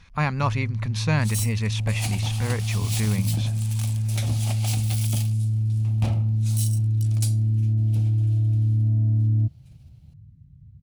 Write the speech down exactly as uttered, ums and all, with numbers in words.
I am not even concerned in his especially spiritual doings.